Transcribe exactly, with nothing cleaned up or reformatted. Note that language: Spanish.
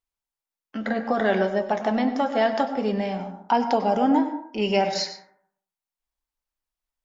Recorre los departamentos de Altos Pirineos, Alto Garona y Gers.